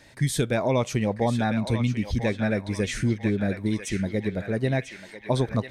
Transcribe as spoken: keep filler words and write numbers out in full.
küszöbe alacsonyabb annál, mint hogy mindig hideg-melegvizes fürdő, meg vé cé, meg egyebek legyenek, azoknak